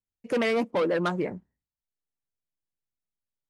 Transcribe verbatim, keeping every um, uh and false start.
Que me den spoiler más bien.